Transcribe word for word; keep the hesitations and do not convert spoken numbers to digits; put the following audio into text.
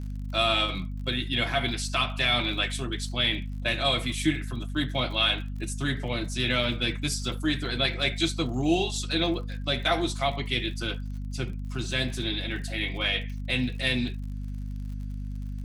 Um, but, you know, having to stop down and like sort of explain that, oh, if you shoot it from the three point line, it's three points, you know, and like this is a free throw, like like just the rules, and like that was complicated to to present in an entertaining way. And and